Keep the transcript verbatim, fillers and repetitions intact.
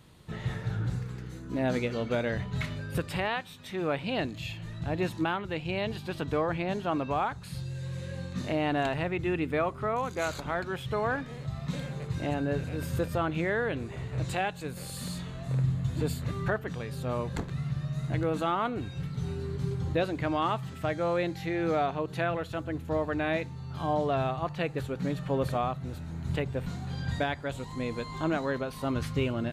Navigate a little better. It's attached to a hinge. I just mounted the hinge, just a door hinge on the box, and a heavy duty Velcro. I got at the hardware store, and it, it sits on here and attaches just perfectly. So that goes on, it doesn't come off. If I go into a hotel or something for overnight, I'll uh, I'll take this with me. Just pull this off and just take the backrest with me. But I'm not worried about someone stealing it.